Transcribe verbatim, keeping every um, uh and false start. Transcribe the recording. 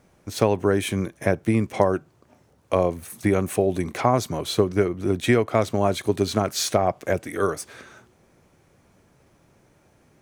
the celebration at being part of the unfolding cosmos. So the, the geocosmological does not stop at the Earth.